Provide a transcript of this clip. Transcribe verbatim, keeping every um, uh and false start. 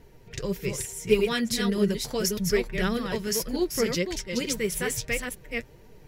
office. They want to know the cost breakdown of a school project which they suspect